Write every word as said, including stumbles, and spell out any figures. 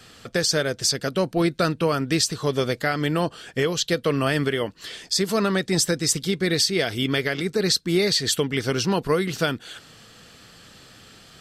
τέσσερα τοις εκατό που ήταν το αντίστοιχο δωδεκάμηνο έως και τον Νοέμβριο. Σύμφωνα με την Στατιστική Υπηρεσία, οι μεγαλύτερες πιέσεις στον πληθωρισμό προήλθαν